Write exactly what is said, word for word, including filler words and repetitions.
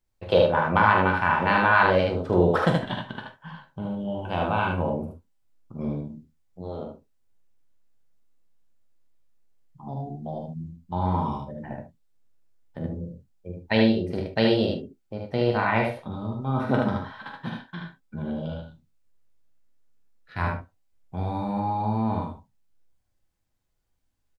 เก็บหลังบ้านมาขายหน้าบ้านเลยถูกๆเออแถวบ้านผมอืมเอออ๋ออ๋อเป็นแบบเป็นซิตี้ซิตี้ซิตี้ไลฟ์อ๋อเออครับอ๋อ